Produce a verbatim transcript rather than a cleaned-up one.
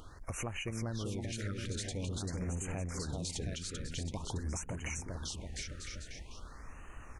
A flashing memory which captures turns in one's head for an instant, in backward inspection.